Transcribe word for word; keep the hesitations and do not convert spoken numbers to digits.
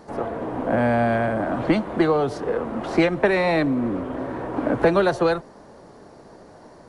Eh, en fin, digo, siempre tengo la suerte